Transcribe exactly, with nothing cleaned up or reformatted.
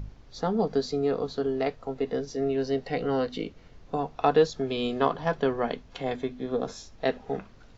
Some of the seniors also lack confidence in using technology, while others may not have the right caregivers at home.